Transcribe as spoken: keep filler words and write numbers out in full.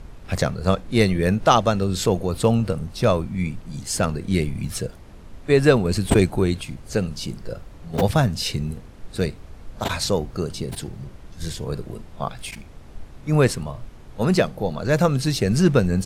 他讲的，然后演员大半都是受过中等教育以上的业余者，被认为是最规矩正经的模范青年，所以大受各界瞩目，就是所谓的文化剧。因为什么？我们讲过嘛，在他们之前，日本人